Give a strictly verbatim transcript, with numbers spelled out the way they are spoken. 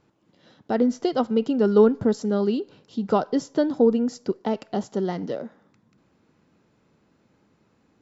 but instead of making the loan personally he got Eastern Holdings to act as the lender